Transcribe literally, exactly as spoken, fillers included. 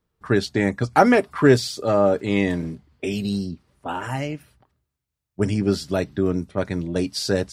Chris then, because I met Chris uh, in eighty-five when he was like doing fucking late sets.